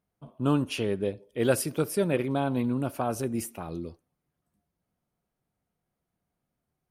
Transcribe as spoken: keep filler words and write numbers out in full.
Non cede e la situazione rimane in una fase di stallo.